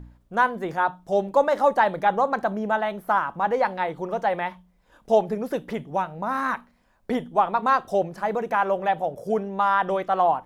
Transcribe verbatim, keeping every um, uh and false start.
นั่นสิครับผมก็ไม่เข้าใจเหมือนกันว่ามันจะมีแมลงสาบมาได้ยังไงคุณเข้าใจไหมผมถึงรู้สึกผิดหวังมากผิดหวังมากๆผมใช้บริการโรงแรมของคุณมาโดยตลอด